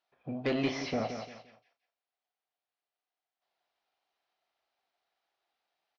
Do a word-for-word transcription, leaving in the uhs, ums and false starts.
Bellissimo.